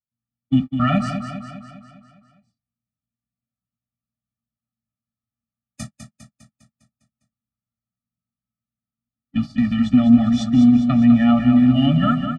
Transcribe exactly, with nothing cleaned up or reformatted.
equals you'll see there's no more steam coming out any longer.